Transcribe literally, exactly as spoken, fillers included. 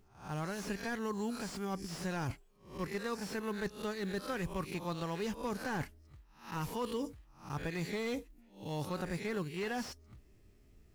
a la hora de acercarlo nunca se me va a pixelar. ¿Por qué tengo que hacerlo en, vector, en vectores? Porque cuando lo voy a exportar a foto, a P N G o J P G, lo que quieras,